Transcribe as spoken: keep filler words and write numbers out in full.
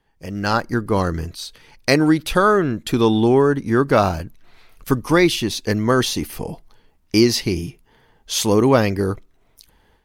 and not your garments, and return to the Lord your God, for gracious and merciful is he, slow to anger,